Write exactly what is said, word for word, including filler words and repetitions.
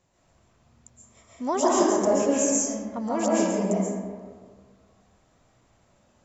может готовился а может и нет